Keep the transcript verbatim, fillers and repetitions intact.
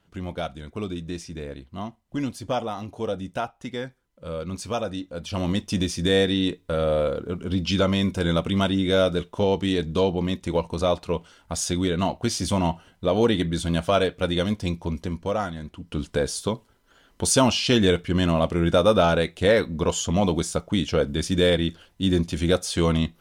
primo cardine, quello dei desideri, no? Qui non si parla ancora di tattiche, uh, non si parla di, uh, diciamo, metti i desideri uh, rigidamente nella prima riga del copy e dopo metti qualcos'altro a seguire. No, questi sono lavori che bisogna fare praticamente in contemporanea in tutto il testo. Possiamo scegliere più o meno la priorità da dare, che è grosso modo questa qui, cioè desideri, identificazioni